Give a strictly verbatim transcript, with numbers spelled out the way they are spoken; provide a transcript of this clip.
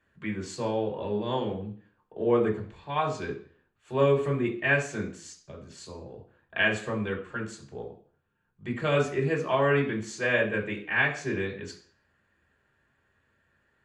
be the soul alone, or the composite, flow from the essence of the soul, as from their principle. Because it has already been said that the accident is